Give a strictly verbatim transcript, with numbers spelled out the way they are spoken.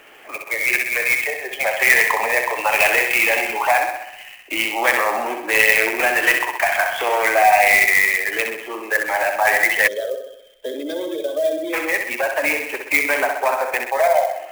lo que bien me dice, es una serie de comedia con Margalef y Dani Luján, y bueno, de un gran elenco, Casasola, eh, Lenny Sunderman, María Alicia Delgado. Terminamos de grabar el viernes y va a salir en septiembre la cuarta temporada.